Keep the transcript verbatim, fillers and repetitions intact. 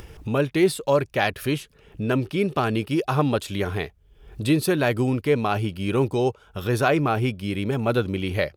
ملٹیس اور Kate fish نمکین پانی کی اہم مچھلیاں ہیں جن سے لیگون کے ماہی گیروں کو غذائی ماہی گیری میں مدد ملی ہے۔